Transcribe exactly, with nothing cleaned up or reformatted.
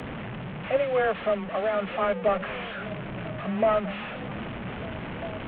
anywhere from around five bucks a month